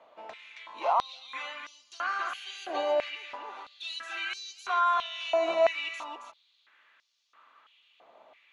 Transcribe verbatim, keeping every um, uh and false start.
遥远的思念，堆积在夜里。